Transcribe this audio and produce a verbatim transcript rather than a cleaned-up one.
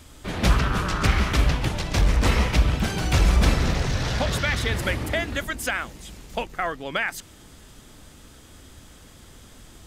Hulk smash hands make ten different sounds. Hulk Power Glow Mask